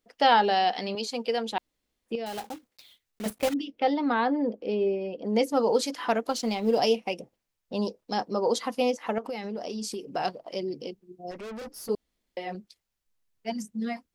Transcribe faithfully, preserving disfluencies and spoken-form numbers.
اتفرجت على انيميشن كده، مش عارفة ولا لا. بس كان بيتكلم عن إيه، الناس ما بقوش يتحركوا عشان يعملوا اي حاجة. يعني ما, ما بقوش عارفين يتحركوا يعملوا اي شيء بقى. ال- ال- الروبوتس والذكاء الاصطناعي